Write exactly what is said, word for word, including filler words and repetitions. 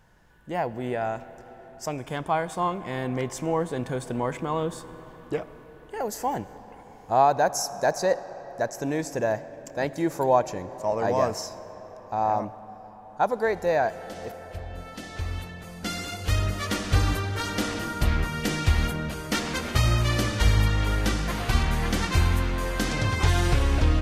Yeah, we uh, sung the campfire song and made s'mores and toasted marshmallows. Yeah. Yeah, it was fun. Uh, that's that's it. That's the news today. Thank you for watching. That's all there I was. Guess. Um, yeah. Have a great day. I, if,